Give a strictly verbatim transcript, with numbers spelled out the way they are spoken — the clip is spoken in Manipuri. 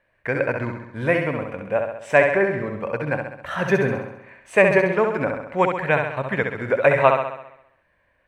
ꯀꯜ ꯑꯗꯨ ꯂꯩꯕ ꯃꯇꯝꯗ ꯁꯥꯏꯀꯜ ꯌꯣꯟꯕ ꯑꯗꯨꯅ ꯊꯥꯖꯗꯅ ꯁꯦꯟꯖꯪ ꯂꯧꯗꯨꯅ ꯄꯣꯠ ꯈꯔ ꯍꯥꯞꯄꯤꯔꯛꯄꯗꯨꯗ ꯑꯩꯍꯥꯛ